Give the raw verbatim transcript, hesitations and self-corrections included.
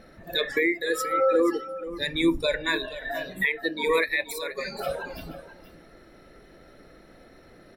The bill does include the new kernel and the newer app server.